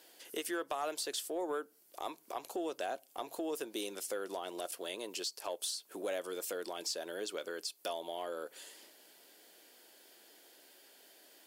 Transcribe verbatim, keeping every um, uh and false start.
If you're a bottom six forward, I'm I'm cool with that. I'm cool with him being the third line left wing and just helps who whatever the third line center is, whether it's Bellemare or